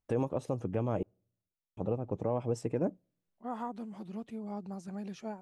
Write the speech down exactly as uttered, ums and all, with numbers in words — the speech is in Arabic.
أنت يومك اصلا في الجامعه ايه؟ حضرتك بتروح بس كده؟ وهحضر محاضراتي واقعد مع زمايلي شوية